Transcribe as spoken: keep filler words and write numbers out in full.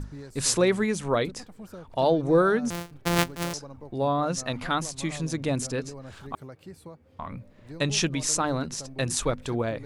If slavery is right, all words, laws, and constitutions against it are wrong and should be silenced and swept away.